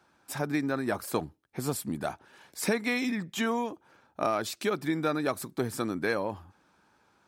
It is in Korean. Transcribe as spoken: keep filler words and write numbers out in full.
사드린다는 약속 했었습니다. 세계 일주 아, 시켜드린다는 약속도 했었는데요.